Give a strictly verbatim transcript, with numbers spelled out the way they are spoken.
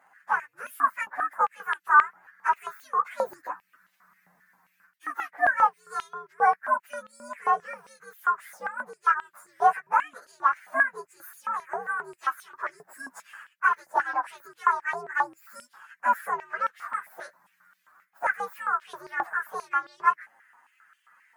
car deux cent cinquante représentants adressés au président. Cet accord avienne doit contenir la levée des sanctions, des garanties verbales et la fin des questions et revendications politiques, a déclaré le président Ebrahim Raïssi à son homologue français. S'adressant au président français Emmanuel Macron,